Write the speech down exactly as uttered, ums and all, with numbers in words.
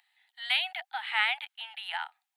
Land a hand India.